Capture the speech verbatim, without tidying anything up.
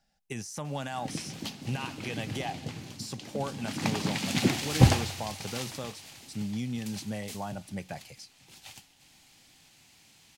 is someone else not gonna get support enough to move on? What is your response to those folks? Some unions may line up to make that case.